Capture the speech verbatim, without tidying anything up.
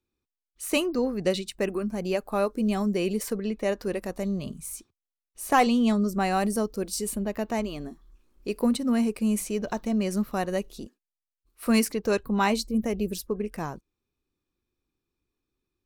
Sem dúvida, a gente perguntaria qual é a opinião dele sobre literatura catarinense. Salim é um dos maiores autores de Santa Catarina e continua reconhecido até mesmo fora daqui. Foi um escritor com mais de trinta livros publicados.